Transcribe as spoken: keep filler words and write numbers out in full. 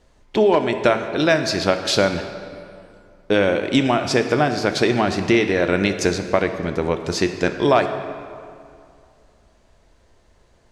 tuomita Länsi-Saksan, se, että Länsi-Saksa imaisi D D R:n itsensä parikymmentä vuotta sitten, laittaa